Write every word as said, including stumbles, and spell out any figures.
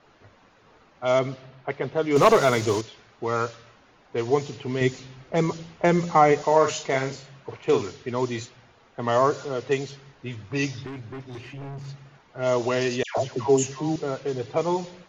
Um, I can tell you another anecdote where they wanted to make M MIR scans of children. You know, these M I R uh, things, these big, big, big machines uh, where you have to go through uh, in a tunnel